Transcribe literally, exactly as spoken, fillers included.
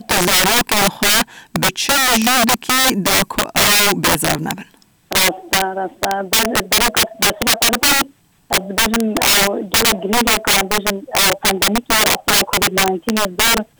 تظاهرات خو به چه یاد که در کو او بیزار نبن راستا راستا بعد درک بسیار کنم از بجن جل گریزه کنم بجن پاندمیک اصلا کووید نوزده دار